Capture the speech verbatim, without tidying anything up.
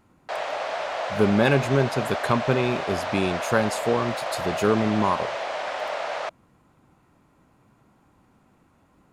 The management of the company is being transformed to the German model.